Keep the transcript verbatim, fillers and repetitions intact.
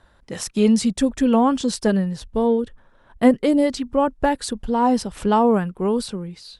The skins he took to Launceston in his boat, and in it he brought back supplies of flour and groceries.